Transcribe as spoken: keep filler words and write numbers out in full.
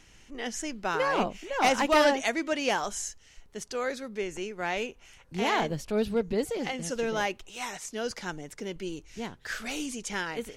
No, say bye. No, no. As I well as everybody else. The stores were busy, right? Yeah, and, the stores were busy. And yesterday. So they're like, yeah, snow's coming. It's going to be yeah. crazy time. It's,